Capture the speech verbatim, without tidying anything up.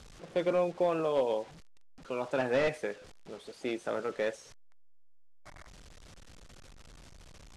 fue con, con, los, con los tres D S. No sé si sabes lo que es.